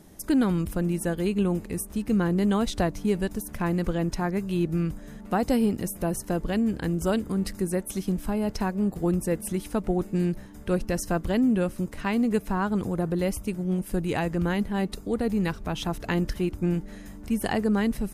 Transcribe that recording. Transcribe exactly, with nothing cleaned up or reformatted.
Ausgenommen von dieser Regelung ist die Gemeinde Neustadt. Hier wird es keine Brenntage geben. Weiterhin ist das Verbrennen an Sonn- und gesetzlichen Feiertagen grundsätzlich verboten. Durch das Verbrennen dürfen keine Gefahren oder Belästigungen für die Allgemeinheit oder die Nachbarschaft eintreten. Diese Allgemeinverfügung